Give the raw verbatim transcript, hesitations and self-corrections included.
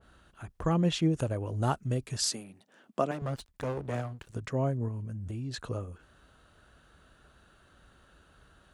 I promise you that I will not make a scene, but I must go down to the drawing-room in these clothes."